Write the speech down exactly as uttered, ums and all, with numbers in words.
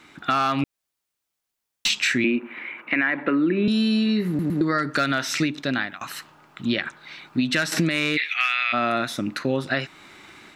Um, tree, and I believe we were gonna sleep the night off. Yeah, we just made uh some tools. I